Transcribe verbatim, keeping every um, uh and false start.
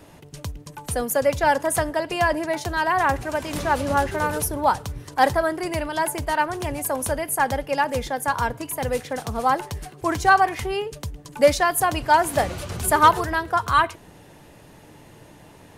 संसदेच्या अर्थसंकल्पीय अधिवेशनाला राष्ट्रपतींच्या अभिभाषणानं सुरुवात। अर्थमंत्री निर्मला सीतारामन यांनी संसदेत सादर केला देशाचा आर्थिक सर्वेक्षण अहवाल। पुढच्या वर्षी देशाचा विकास दर सहा पूर्णांक आठ